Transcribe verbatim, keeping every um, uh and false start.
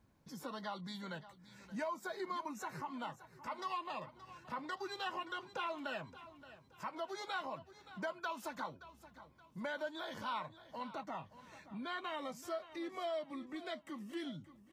ci Sénégal bii ñu nekk yow sa immeuble sax xam naa xam nga wax naa la xam nga bu ñu neexoon dem taal ndeyam xam nga bu ñu neexoon dem dal sa kaw mais dañ lay xaar on t'attend nee naa la sa immeuble bi nekk ville